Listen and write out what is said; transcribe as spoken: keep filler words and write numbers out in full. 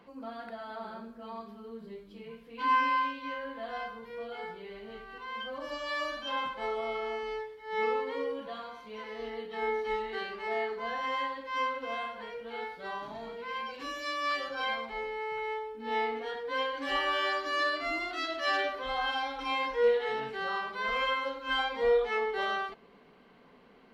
Madame, quand vous étiez fille, là vous faisiez tous vos apports, vous dansiez de silhouettes avec le son du violon. Mais maintenant que vous êtes femme, quel changement dans vos pensées.